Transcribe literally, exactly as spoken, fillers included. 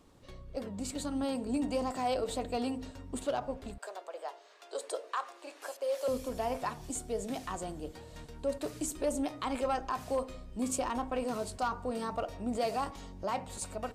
एक डिस्क्रिप्शन में एक लिंक दे रखा है वेबसाइट का लिंक, उस पर आपको क्लिक करना पड़ेगा। दोस्तों आप क्लिक करते हैं तो दोस्तों डायरेक्ट आप इस पेज में आ जाएंगे। दोस्तों इस पेज में आने के बाद आपको नीचे आना पड़ेगा। दोस्तों आपको यहाँ पर मिल जाएगा लाइव सब्सक्राइबर